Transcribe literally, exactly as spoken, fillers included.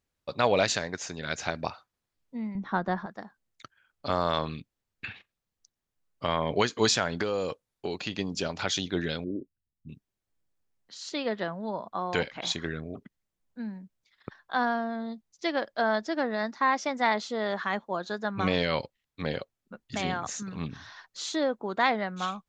那我来想一个词，你来猜吧。嗯，好的好的。嗯呃，我我想一个，我可以跟你讲，他是一个人物。嗯，是一个人物对，，OK。是一个人物。嗯嗯、呃这个呃这个人他现在是还活着的吗？没有没有，已经没有，嗯，已死。嗯，是古代人吗？